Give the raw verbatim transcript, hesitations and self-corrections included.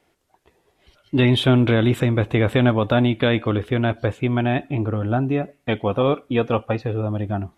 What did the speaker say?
Jameson realiza investigaciones botánicas y colecciona especímenes en Groenlandia, Ecuador y otros países sudamericanos.